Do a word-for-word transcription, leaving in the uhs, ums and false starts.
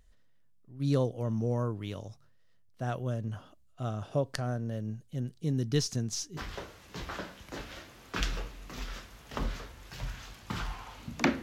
real or more real. That when uh, Håkon and in in the distance.